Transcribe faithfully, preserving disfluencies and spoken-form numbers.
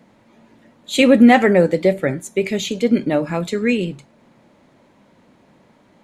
She would never know the difference because she didn't know how to read.